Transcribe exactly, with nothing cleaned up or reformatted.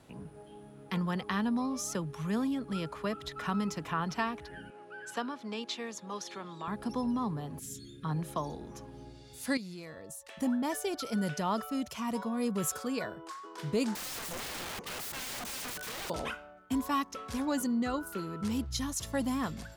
And when animals so brilliantly equipped come into contact, some of nature's most remarkable moments unfold. For years, the message in the dog food category was clear. Big In fact, there was no food made just for them.